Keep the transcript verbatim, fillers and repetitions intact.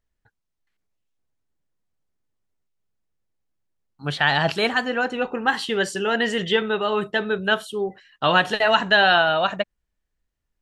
مش ع... هتلاقيه لحد دلوقتي بياكل محشي، بس اللي هو نزل جيم بقى واهتم بنفسه. او هتلاقي واحده واحده